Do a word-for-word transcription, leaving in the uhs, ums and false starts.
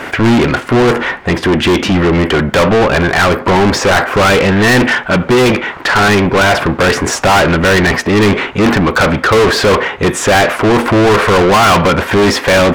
three in the fourth, thanks to a J T Realmuto double and an Alec Bohm sac fly, and then a big tying blast for Bryson Stott in the very next inning into McCovey Cove. So it sat four four for a while, but the Phillies failed